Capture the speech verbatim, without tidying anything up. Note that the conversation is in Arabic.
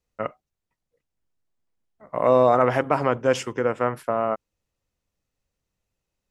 اه انا بحب احمد داش وكده فاهم ف